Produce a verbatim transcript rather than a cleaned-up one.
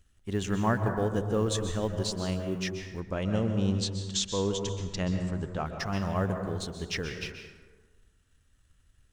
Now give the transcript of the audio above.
It is remarkable that those who held this language were by no means disposed to contend for the doctrinal articles of the Church.